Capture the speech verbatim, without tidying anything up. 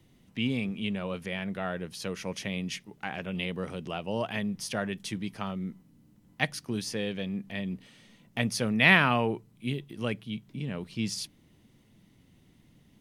being, you know, a vanguard of social change at a neighborhood level and started to become exclusive. And, and, and so now, like, you, you know, he's